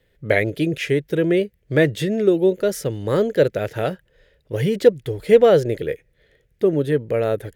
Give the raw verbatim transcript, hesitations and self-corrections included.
banking क्षेत्र में मैं जिन लोगों का सम्मान करता था, वही जब धोखेबाज निकले तो मुझे बड़ा धक्का